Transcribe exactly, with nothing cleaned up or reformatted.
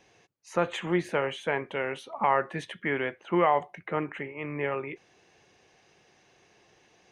Such research centers are distributed throughout the country in nearly